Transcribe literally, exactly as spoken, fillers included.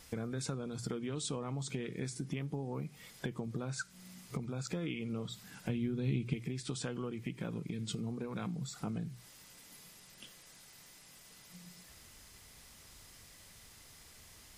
grandeza de nuestro Dios, oramos que este tiempo hoy te complazca, complazca y nos ayude y que Cristo sea glorificado. Y en su nombre oramos. Amén.